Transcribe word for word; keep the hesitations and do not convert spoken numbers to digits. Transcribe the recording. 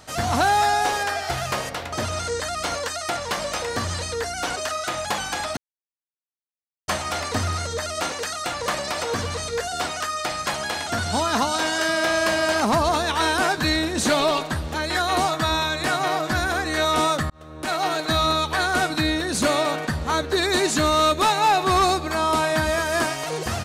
عبدي شباب